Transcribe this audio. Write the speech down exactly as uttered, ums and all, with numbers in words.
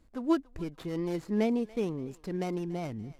The wood pigeon is many things to many men.